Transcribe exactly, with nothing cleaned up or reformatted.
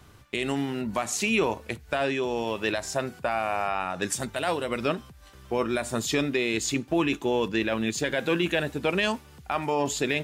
en un vacío estadio de la Santa, del Santa Laura, perdón, por la sanción de sin público de la Universidad Católica en este torneo. Ambos elencos